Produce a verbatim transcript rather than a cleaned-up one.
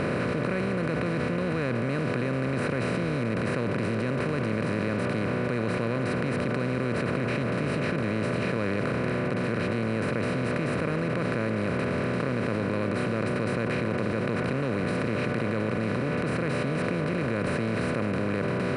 Украина готовит новый обмен пленными с Россией, написал президент Владимир Зеленский. По его словам, в списке планируется включить тысячу двести человек. Подтверждения с российской стороны пока нет. Кроме того, глава государства сообщил о подготовке новой встречи переговорной группы с российской делегацией в Стамбуле.